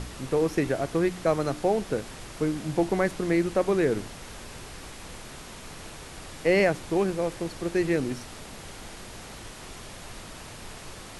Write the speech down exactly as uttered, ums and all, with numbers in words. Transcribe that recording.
Então, ou seja, a torre que estava na ponta foi um pouco mais pro meio do tabuleiro. É, as torres elas estão se protegendo. Isso